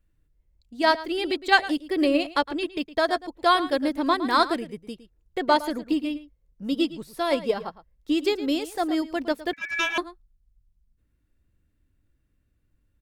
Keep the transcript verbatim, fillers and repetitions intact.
यात्रियें बिच्चा इक ने अपनी टिकटा दा भुगतान करने थमां नांह् करी दित्ती ते बस्स रुकी गेई। मिगी गुस्सा आई गेआ हा की जे में समें उप्पर दफतर पुज्जना हा।